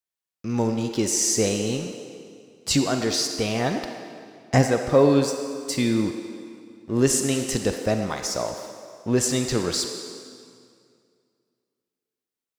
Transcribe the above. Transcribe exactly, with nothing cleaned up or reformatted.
Monique is saying to understand, as opposed to listening to defend myself, listening to respond.